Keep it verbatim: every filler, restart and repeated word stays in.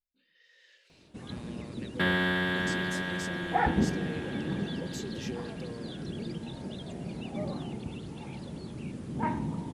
Nebo si nejsem jistý pocit, že je to